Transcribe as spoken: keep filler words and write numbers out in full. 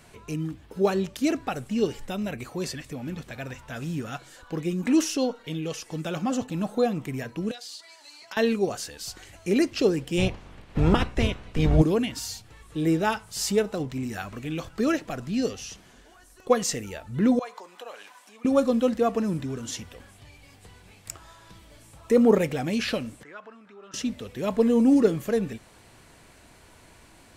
En cualquier partido de estándar que juegues en este momento esta carta está viva, porque incluso en los, contra los mazos que no juegan criaturas, algo haces. El hecho de que mate tiburones le da cierta utilidad, porque en los peores partidos, ¿cuál sería? Blue-White Control. Y Blue-White Control te va a poner un tiburoncito. Temur Reclamation te va a poner un tiburoncito, te va a poner un Uro enfrente.